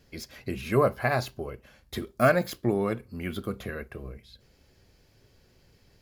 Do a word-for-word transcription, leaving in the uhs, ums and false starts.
is your passport to unexplored musical territories.